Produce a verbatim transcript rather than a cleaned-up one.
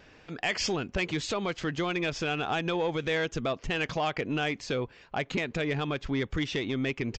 Excellent. Thank you so much for joining us. And I know over there it's about ten o'clock at night, so I can't tell you how much we appreciate you making